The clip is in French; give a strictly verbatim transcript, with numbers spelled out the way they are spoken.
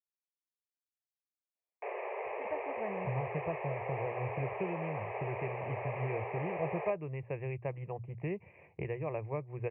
C'est pas son vrai nom. Non, c'est pas son, son vrai nom, c'est le pseudonyme sous lequel il publie euh, ce livre. On ne peut pas donner sa véritable identité, et d'ailleurs la voix que vous avez